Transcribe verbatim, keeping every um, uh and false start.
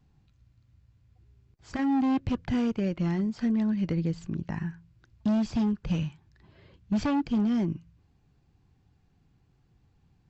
쌍리 펩타이드에 대한 설명을 해드리겠습니다. 이 생태. 이 생태는